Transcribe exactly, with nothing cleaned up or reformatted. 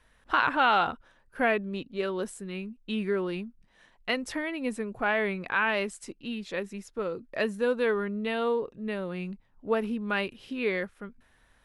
"Ha ha!" cried Mitya, listening eagerly, and turning his inquiring eyes to each as he spoke, as though there were no knowing what he might hear from